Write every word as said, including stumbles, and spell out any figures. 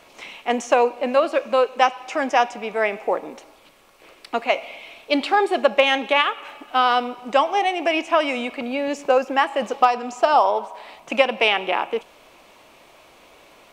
And so, and those are, that turns out to be very important. Okay, in terms of the band gap, um, don't let anybody tell you you can use those methods by themselves to get a band gap. If